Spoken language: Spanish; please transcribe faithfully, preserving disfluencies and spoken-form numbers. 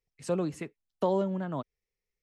Eso lo hice todo en una noche.